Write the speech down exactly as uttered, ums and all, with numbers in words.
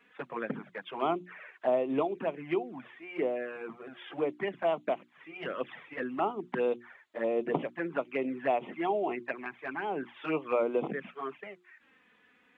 ça pour la Saskatchewan. Euh, L'Ontario aussi euh, souhaitait faire partie euh, officiellement de, euh, de certaines organisations internationales sur euh, le fait français.